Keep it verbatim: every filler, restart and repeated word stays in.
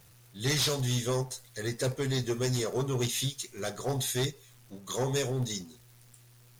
Légende vivante, elle est appelée de manière honorifique la Grande Fée ou Grand-Mère Ondine.